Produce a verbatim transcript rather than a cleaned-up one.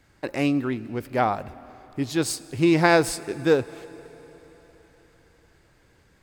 angry with God. He's just, he has the,